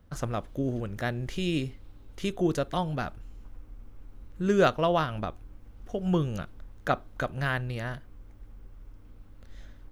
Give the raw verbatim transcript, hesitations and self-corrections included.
สำหรับกูเหมือนกันที่ที่กูจะต้องแบบเลือกระหว่างแบบพวกมึงอ่ะกับกับงานเนี้ย